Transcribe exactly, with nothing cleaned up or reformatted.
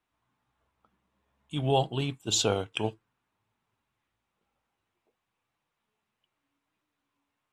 He won't leave the circle.